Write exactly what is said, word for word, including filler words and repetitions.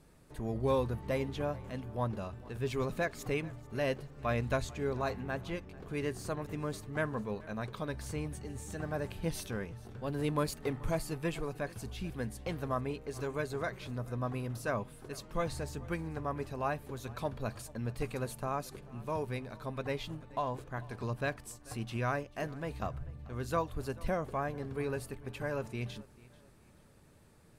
to a world of danger and wonder. The visual effects team, led by Industrial Light and Magic, created some of the most memorable and iconic scenes in cinematic history. One of the most impressive visual effects achievements in The Mummy is the resurrection of the mummy himself. This process of bringing the mummy to life was a complex and meticulous task involving a combination of practical effects, C G I, and makeup. The result was a terrifying and realistic portrayal of the ancient